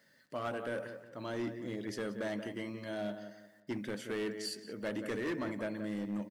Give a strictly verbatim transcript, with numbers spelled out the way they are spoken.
පාරට තමයි reserve bank එකෙන් ඉන්ට්‍රස්ට් රේට්ස් වැඩි කරේ. මම හිතන්නේ මේ